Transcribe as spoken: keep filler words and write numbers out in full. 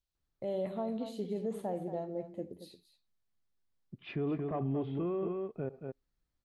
E, hangi şehirde sergilenmektedir? Çığlık tablosu